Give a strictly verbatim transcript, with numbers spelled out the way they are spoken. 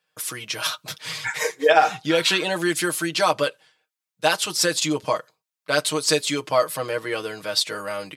a free job. Yeah. You actually interviewed for a free job, but that's what sets you apart. That's what sets you apart from every other investor around